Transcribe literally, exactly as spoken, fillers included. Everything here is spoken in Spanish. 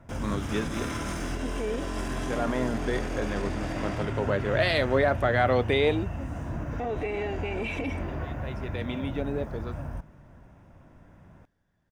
unos diez días. Okay. Sinceramente, el negocio no se cuánto le puedo decir, eh, voy a pagar hotel. Ok, ok. treinta y siete mil millones de pesos